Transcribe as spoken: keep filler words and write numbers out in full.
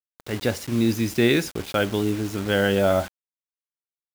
digesting news these days, which I believe is a very uh,